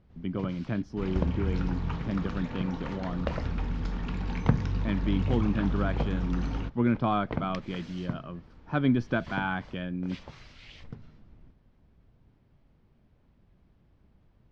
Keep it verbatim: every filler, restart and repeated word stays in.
been going intensely and doing ten different things at once and being pulled in ten directions. We're going to talk about the idea of having to step back and